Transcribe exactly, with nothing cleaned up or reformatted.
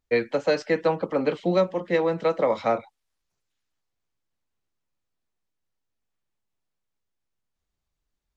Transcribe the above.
Ahorita sabes que tengo que aprender fuga porque ya voy a entrar a trabajar.